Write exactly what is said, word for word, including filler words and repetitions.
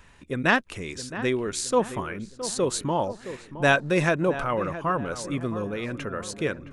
In that case, they were so fine, so small, that they had no power to harm us even though they entered our skin.